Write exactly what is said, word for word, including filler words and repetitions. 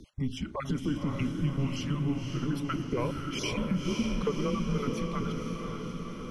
Nici acesta este obiectivul și îl vom respecta și cadrul operațional.